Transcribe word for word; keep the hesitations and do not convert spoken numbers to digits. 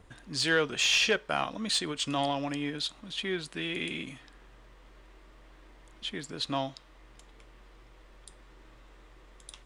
zero the ship out. Let me see which null I want to use. Let's use the let's use this null.